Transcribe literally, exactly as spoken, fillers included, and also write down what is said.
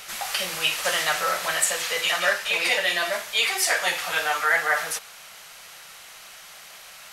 Can we put a number when it says bid number? Can we put a number? You can certainly put a number in reference.